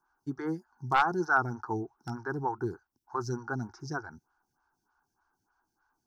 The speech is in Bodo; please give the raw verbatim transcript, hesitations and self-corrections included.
नैबे बा रोजा रांखौ लांदेरबावदो, हजों गोनांथि जागोन।